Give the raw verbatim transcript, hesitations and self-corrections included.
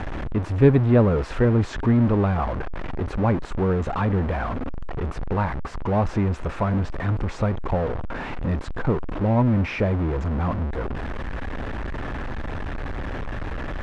Its vivid yellows fairly screamed aloud. Its whites were as eiderdown, its blacks glossy as the finest anthracite coal, and its coat long and shaggy as a mountain goat.